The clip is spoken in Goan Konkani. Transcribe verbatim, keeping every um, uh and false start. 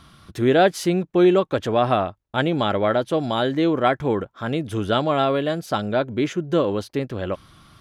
पृथ्वीराज सिंग पयलो कचवाहा, आनी मारवाडाचो मालदेव राठोड हांणी झुजा मळावेल्यान सांगाक बेशुध्द अवस्थेंत व्हेलो.